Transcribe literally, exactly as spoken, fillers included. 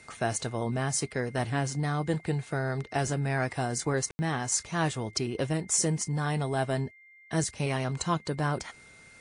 Festival massacre that has now been confirmed as America's worst mass casualty event since nine eleven, as K I M talked about.